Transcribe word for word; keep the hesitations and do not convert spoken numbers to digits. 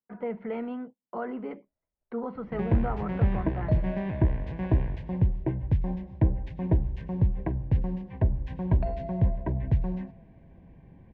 Por parte de Fleming, Olivet tuvo su segundo aborto espontáneo.